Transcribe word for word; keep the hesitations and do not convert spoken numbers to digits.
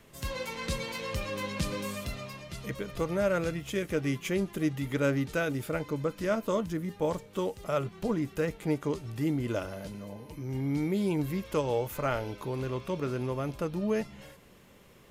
E per tornare alla ricerca dei centri di gravità di Franco Battiato, oggi vi porto al Politecnico di Milano. Mi invitò Franco nell'ottobre del novantadue